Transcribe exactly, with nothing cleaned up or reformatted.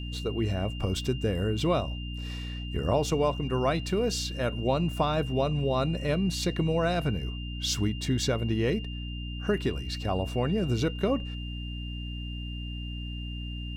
that we have posted there as well. You're also welcome to write to us at one five one one M Sycamore Avenue, Suite two seventy-eight, Hercules, California, the zip code